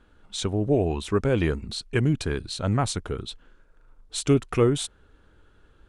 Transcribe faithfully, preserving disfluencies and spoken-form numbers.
Civil wars, rebellions, emuties, and massacres stood close